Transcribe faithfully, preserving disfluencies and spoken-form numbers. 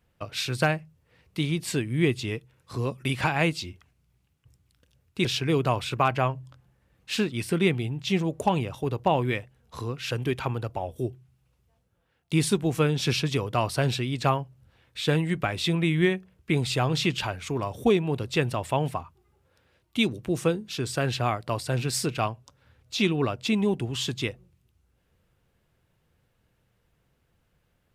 呃十灾、第一次逾越节和离开埃及。第十六到十八章是以色列民进入旷野后的抱怨和神对他们的保护。第四部分是十九到三十一章，神与百姓立约，并详细阐述了会幕的建造方法。第五部分是三十二到三十四章，记录了金牛犊事件。